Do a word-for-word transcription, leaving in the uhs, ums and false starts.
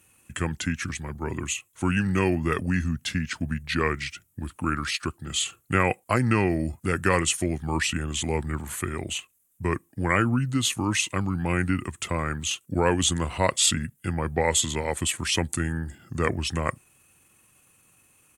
Become teachers, my brothers, for you know that we who teach will be judged with greater strictness. Now, I know that God is full of mercy and his love never fails. But when I read this verse, I'm reminded of times where I was in the hot seat in my boss's office for something that was not